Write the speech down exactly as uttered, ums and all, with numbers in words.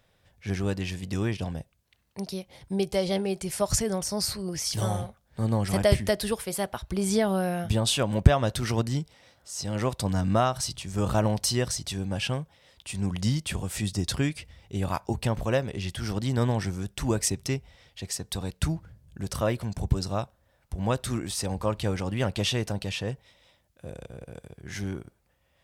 je jouais à des jeux vidéo et je dormais. Ok, mais t'as jamais été forcé dans le sens où... Si, non, non, non, j'aurais t'as, pu. T'as toujours fait ça par plaisir euh... Bien sûr, mon père m'a toujours dit, si un jour t'en as marre, si tu veux ralentir, si tu veux machin, tu nous le dis, tu refuses des trucs et il n'y aura aucun problème. Et j'ai toujours dit, non, non, je veux tout accepter, j'accepterai tout, le travail qu'on me proposera. Pour moi, tout, c'est encore le cas aujourd'hui, un cachet est un cachet. Euh, je,